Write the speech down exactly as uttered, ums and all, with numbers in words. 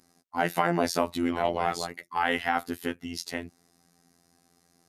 I find myself doing that a lot. Like, I have to fit these ten